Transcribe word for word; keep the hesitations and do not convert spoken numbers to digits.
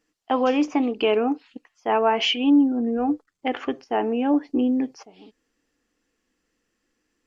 Awal-is aneggaru deg tesεa u εecrin yunyu alef u tesεemya u tnin u tesεin.